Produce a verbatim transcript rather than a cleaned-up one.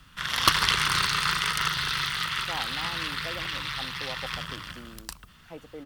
ก่อนหน้านี้ก็ยังเห็นทำตัวปกติดีใครจะไป